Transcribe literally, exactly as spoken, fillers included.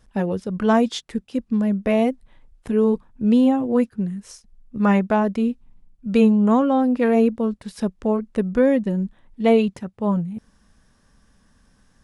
I was obliged to keep my bed through mere weakness, my body being no longer able to support the burden laid upon it.